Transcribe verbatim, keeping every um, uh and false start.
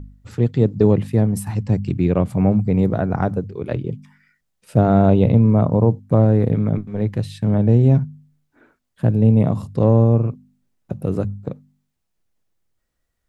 أفريقيا الدول فيها مساحتها كبيرة، فممكن يبقى العدد قليل. فيا إما أوروبا يا إما أمريكا الشمالية. خليني أختار، أتذكر